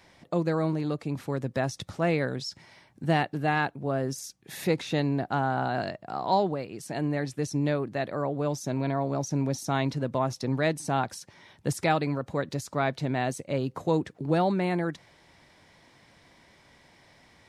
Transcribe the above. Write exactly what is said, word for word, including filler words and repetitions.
oh, they're only looking for the best players, that that was fiction uh, always. And there's this note that Earl Wilson, when Earl Wilson was signed to the Boston Red Sox, the scouting report described him as a, quote, well-mannered